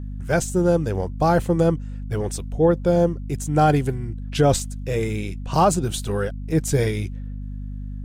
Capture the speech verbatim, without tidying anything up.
invest in them. They won't buy from them. They won't support them. It's not even just a positive story. It's a